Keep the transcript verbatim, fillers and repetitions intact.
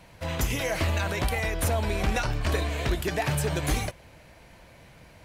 Here, now they can't tell me nothing. We give that to the people.